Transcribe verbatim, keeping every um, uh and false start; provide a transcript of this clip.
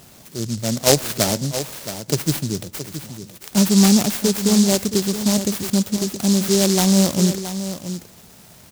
irgendwann aufschlagen, das wissen wir das. Also meine Assoziation lautete sofort, dass es natürlich eine sehr lange und lange und